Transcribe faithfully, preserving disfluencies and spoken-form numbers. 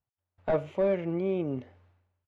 Avernin